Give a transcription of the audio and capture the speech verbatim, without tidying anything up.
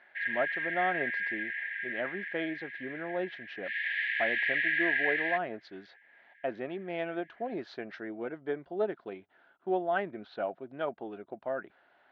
as much of a nonentity in every phase of human relationship by attempting to avoid alliances as any man of the twentieth century would have been politically who aligned himself with no political party.